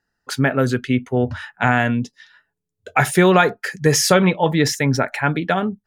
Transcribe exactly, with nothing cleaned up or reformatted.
met loads of people. And I feel like there's so many obvious things that can be done,